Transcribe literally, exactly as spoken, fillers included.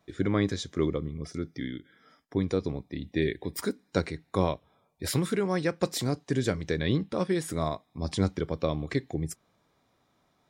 振る舞いに対してプログラミングをするっていうポイントだと思っていて、こう作った結果、いやその振る舞いやっぱ違ってるじゃんみたいなインターフェースが間違ってるパターンも結構見つか